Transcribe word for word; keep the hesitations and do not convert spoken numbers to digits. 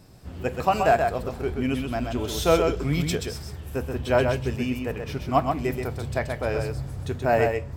The conduct of the municipal manager was so egregious that the judge believed that it should not be left up to taxpayers to pay